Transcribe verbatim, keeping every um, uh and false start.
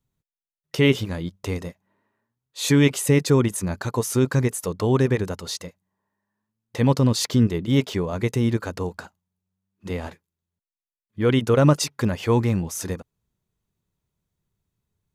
経費が一定で収益成長率が過去数ヶ月と同レベルだとして手元の資金で利益を上げているかどうかである。よりドラマチックな表現をすれば